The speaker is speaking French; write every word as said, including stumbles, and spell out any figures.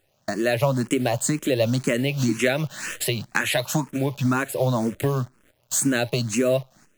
la genre de thématique, là, la mécanique des jams, c'est à chaque fois que moi puis Max, on, on peut snapper Dia,